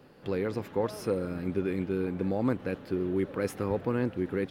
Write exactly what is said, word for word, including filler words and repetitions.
Players, of course, uh, in the in the in the moment that uh, we press the opponent, we create